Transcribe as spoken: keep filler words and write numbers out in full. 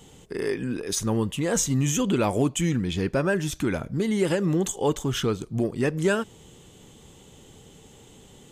ça n'en montre rien, c'est une usure de la rotule, mais j'avais pas mal jusque là. Mais l'I R M montre autre chose. Bon, il y a bien